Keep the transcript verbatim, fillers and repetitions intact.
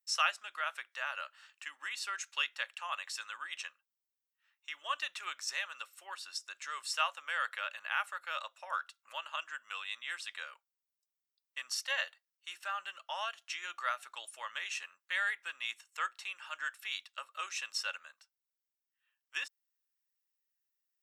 seismographic data to research plate tectonics in the region. He wanted to examine the forces that drove South America and Africa apart one hundred million years ago. Instead, he found an odd geographical formation buried beneath thirteen hundred feet of ocean sediment. This